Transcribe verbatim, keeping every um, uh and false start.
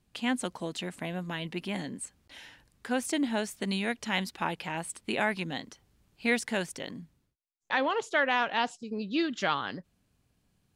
cancel culture frame of mind begins. Kostin hosts the New York Times podcast, The Argument. Here's Kostin. I want to start out asking you, John,